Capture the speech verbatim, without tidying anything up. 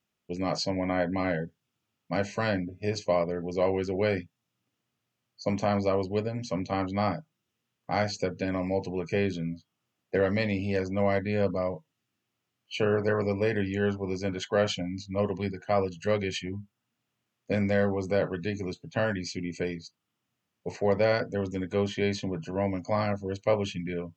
was not someone I admired. My friend, his father, was always away. Sometimes I was with him, sometimes not. I stepped in on multiple occasions. There are many he has no idea about. Sure, there were the later years with his indiscretions, notably the college drug issue. Then there was that ridiculous paternity suit he faced. Before that, there was the negotiation with Jerome and Klein for his publishing deal.